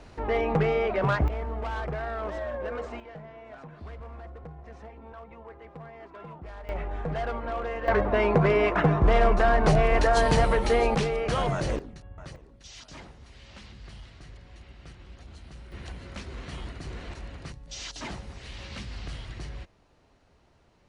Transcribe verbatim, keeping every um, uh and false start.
Thing big and my N Y girls. Let me see your hands. Wave them at the bitches hating on you with their friends. Girl, you got it. Let them know that everything big. Nail done, hair done, everything big. Go.